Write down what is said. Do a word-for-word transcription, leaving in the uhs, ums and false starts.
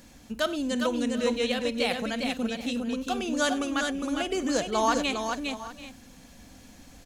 มึงก็มีเงินลงเงินเดือนเยอะแยะไปแจกคนนั้นทีคนนี้ทีมึงก็มีเงินมึงมึงไม่ได้เดือดร้อนไง